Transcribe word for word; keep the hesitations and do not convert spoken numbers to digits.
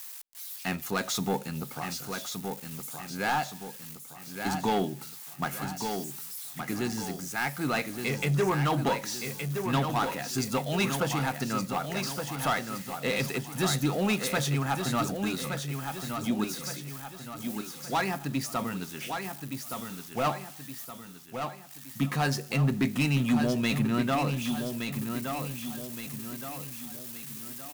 and flexible in the process. And flexible in the process. That is gold, my friend. Gold. Because this is exactly like if, if there were no books, if, if there were no, no podcasts. This is the only expression you have to know in podcasts. Sorry, if, if this is the only expression you would have to know as a business, you would succeed. You would. Why do you have to be stubborn in this issue? Why do you have to be stubborn in this issue? Well, well, because in the beginning you won't make a million dollars. You won't make a million dollars. You won't make a million dollars.